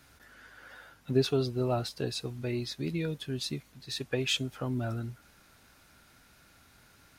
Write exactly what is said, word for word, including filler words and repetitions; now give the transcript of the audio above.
This was the last Ace of Base video to receive participation from Melon.